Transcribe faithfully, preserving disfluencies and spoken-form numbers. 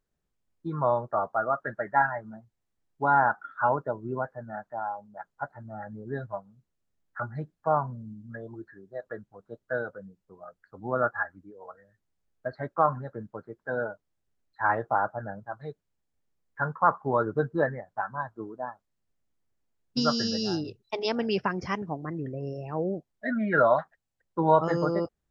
ที่มองต่อไปว่าเป็นไปได้ไหมว่าเขาจะวิวัฒนาการแบบพัฒนาในเรื่องของทำให้กล้องในมือถือเนี่ยเป็นโปรเจคเตอร์เป็นตัวสมมติว่าเราถ่ายวิดีโอเนี่ยแล้วใช้กล้องเนี่ยเป็นโปรเจคเตอร์ฉายฝาผนังทำให้ทั้งครอบครัวหรือเพื่อนๆเนี่ยสามารถดูได้ที่อันนี้มันมีฟังก์ชันของมันอยู่แล้วไม่มีเหรอตัวเป็นโปรเจค